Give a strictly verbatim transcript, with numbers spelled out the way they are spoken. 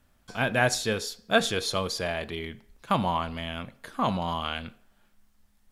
That's just, that's just so sad, dude. Come on, man. Come on.